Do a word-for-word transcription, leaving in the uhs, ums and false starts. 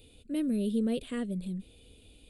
memory he might have in him.